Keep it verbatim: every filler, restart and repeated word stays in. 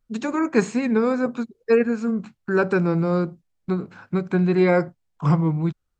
Yo creo que sí, ¿no? O sea, pues eres un plátano, no, no, no tendría como mucho.